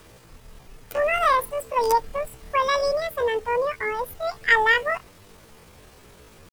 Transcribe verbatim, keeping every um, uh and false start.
Uno de estos proyectos fue la línea San Antonio Oeste al lago